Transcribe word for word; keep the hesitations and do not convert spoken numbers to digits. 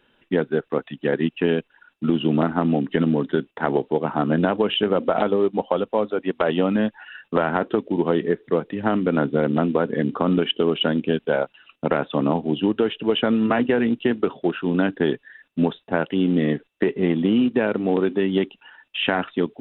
یا از افراطیگری که لزوما هم ممکنه مورد توافق همه نباشه و به علاوه مخالف آزادی بیان و حتی گروه‌های افراطی هم به نظر من باید امکان داشته باشن که در رسانه‌ها حضور داشته باشن، مگر اینکه به خشونت مستقیم فعلی در مورد یک شخص یا